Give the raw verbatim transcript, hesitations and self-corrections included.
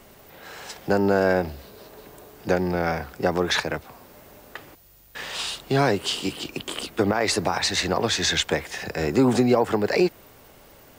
Dan, uh, dan uh, ja, word ik scherp. Ja, ik, ik, ik, bij mij is de basis in alles is respect. Uh, die hoeft er niet overal met één.